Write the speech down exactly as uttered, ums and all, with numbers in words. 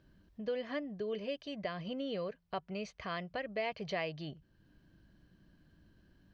दुल्हन दूल्हे की दाहिनी ओर अपने स्थान पर बैठ जाएगी।